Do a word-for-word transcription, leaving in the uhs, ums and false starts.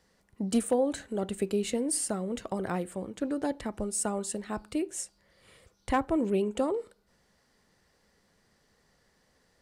Default notifications sound on iPhone. To do that, tap on Sounds and Haptics. Tap on Ringtone.